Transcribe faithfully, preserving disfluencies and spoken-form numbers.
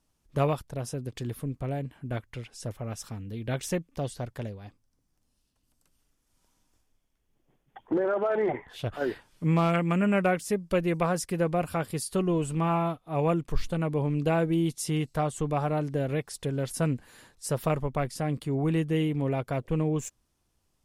دا وخت را سره د ټلیفون په لاین ډاکټر سرفراز خان دی. ډاکټر صاحب تاسو سره کله وای مهرباني مننه ډاکټر صاحب په دې بحث کې د برخه اخیستلو. زما اول پوښتنه به هم دا وي چې تاسو به هرال د ریکس ټیلرسن سفر په پا پاکستان کې ولیدئ، ملاقاتونه اوس